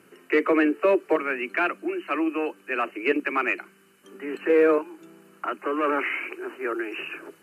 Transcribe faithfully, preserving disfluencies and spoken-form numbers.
que comenzó por dedicar un saludo de la siguiente manera. Deseo a todas las naciones